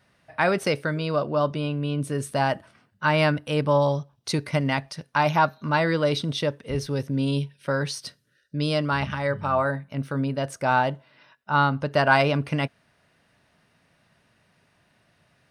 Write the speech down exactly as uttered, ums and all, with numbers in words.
I would say for me, what well-being means is that I am able to connect. I have, my relationship is with me first, me and my higher power. And for me, that's God. Um, but that I am connected